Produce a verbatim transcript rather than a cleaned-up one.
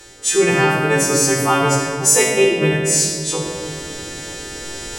Two and a half minutes, let's say five minutes, let's say eight minutes. So